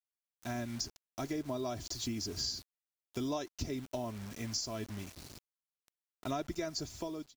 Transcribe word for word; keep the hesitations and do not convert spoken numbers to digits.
and I gave my life to Jesus, the light came on inside me. And I began to follow